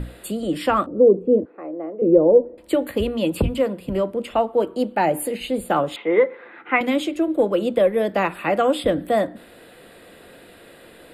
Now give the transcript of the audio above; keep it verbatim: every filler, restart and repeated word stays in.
及以上入境海南旅游，就可以免签证停留不超过一百四十四小时。海南是中国唯一的热带海岛省份。